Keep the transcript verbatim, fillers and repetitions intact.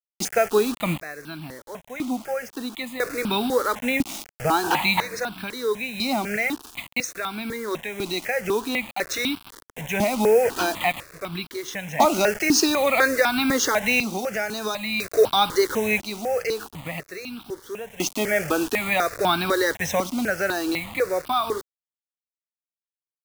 इसका कोई कंपैरिजन है। और कोई भूपो इस तरीके से अपनी बहू और अपनी भतीजे के साथ खड़ी होगी, ये हमने इस ड्रामे में होते हुए देखा है, जो कि एक अच्छी जो है वो पब्लिकेशन है। और गलती से और अनजाने में शादी हो जाने वाली को आप देखोगे कि वो एक बेहतरीन खूबसूरत रिश्ते में बनते हुए आपको आने वाले एपिसोड्स में नजर आएंगे, क्योंकि वफा और